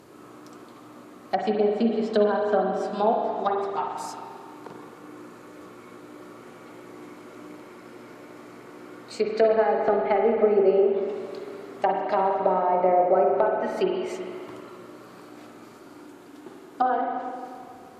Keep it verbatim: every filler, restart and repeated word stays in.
As you can see, you still have some small white spots. She still has some heavy breathing that's caused by their white spot disease. But